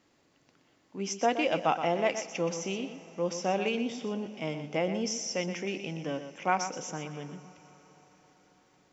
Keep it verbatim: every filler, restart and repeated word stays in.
We studied about Alex Josey, Rosaline Soon and Denis Santry in the class assignment.